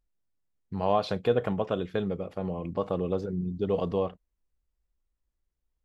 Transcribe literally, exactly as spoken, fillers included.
ما هو عشان كده كان بطل الفيلم بقى، فاهم؟ هو البطل ولازم يديله ادوار.